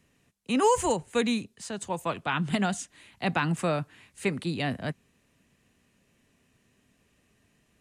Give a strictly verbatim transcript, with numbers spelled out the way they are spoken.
en U F O, fordi så tror folk bare, man også er bange for fem G. Og